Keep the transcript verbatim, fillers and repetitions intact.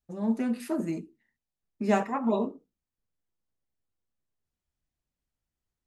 Não tem o que fazer. Já acabou.